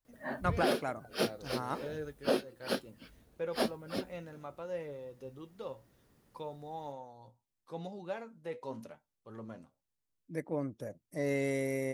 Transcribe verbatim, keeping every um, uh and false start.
No, claro, claro. Claro, Ajá. depende de, de, de cada quien. Pero por lo menos en el mapa de, de Dust dos, ¿cómo, cómo jugar de contra, por lo menos? De Counter. Eh,